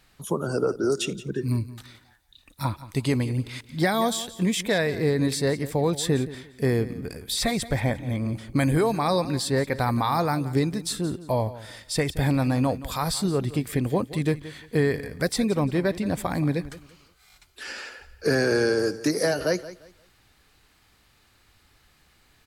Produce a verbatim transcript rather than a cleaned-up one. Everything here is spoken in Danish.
samfundet havde været bedre tjent med det. Mm. Ah, det giver mening. Jeg er også nysgerrig, Niels Erik, i forhold til øh, sagsbehandlingen. Man hører meget om, Niels Erik, at der er meget lang ventetid, og sagsbehandlerne er enormt presset, og de kan ikke finde rundt i det. Øh, hvad tænker du om det? Hvad er din erfaring med det? Øh, det er rigtigt.